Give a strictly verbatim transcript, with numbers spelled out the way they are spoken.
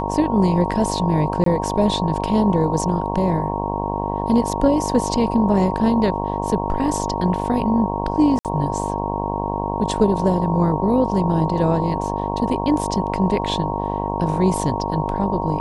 Certainly her customary clear expression of candor was not there, and its place was taken by a kind of suppressed and frightened pleasedness, which would have led a more worldly-minded audience to the instant conviction of recent and probably